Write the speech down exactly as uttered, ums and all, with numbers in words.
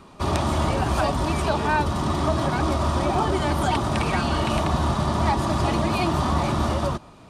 But we still have probably around here for three hours. Probably there for like three hours. Yeah, so twenty-three.